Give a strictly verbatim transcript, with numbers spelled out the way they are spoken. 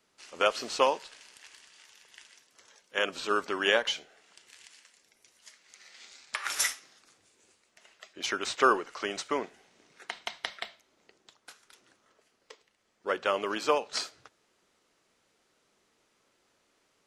of Epsom salt and observe the reaction. Be sure to stir with a clean spoon. Write down the results.